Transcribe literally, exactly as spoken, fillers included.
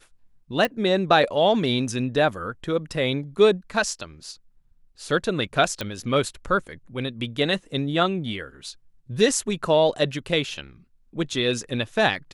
Let men by all means endeavor to obtain good customs. Certainly custom is most perfect when it beginneth in young years. This we call education, which is, in effect,